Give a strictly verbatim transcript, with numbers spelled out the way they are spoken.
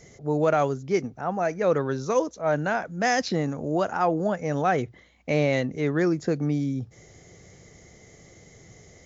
with what I was getting. I'm like, yo, the results are not matching what I want in life. And it really took me